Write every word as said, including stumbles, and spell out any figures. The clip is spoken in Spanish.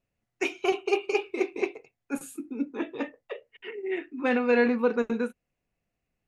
Bueno, pero lo importante es